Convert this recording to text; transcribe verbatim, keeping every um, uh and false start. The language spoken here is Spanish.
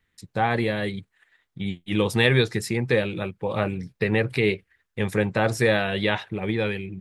universitaria y, y, y los nervios que siente al, al, po- al tener que enfrentarse a ya la vida del,